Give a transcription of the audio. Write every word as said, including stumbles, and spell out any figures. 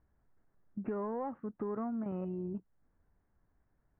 Yo a futuro me,